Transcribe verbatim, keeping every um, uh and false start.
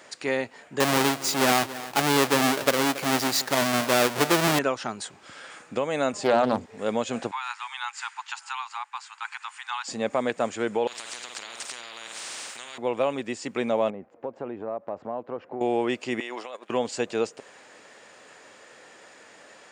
demolícia, ani jeden projekt nezískal medailu. Kto by nedal šancu? Dominancia, áno. Môžem to povedať, dominancia počas celého zápasu. Takéto finále si nepamätám, že by bolo takéto krátke, ale Novák bol veľmi disciplinovaný po celý zápas. Mal trošku výkyvy už v druhom sete.